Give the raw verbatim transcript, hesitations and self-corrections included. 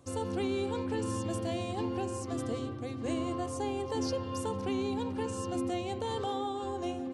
All three on Christmas Day, on Christmas Day, pray with us, sail the ships all three on Christmas Day in the morning.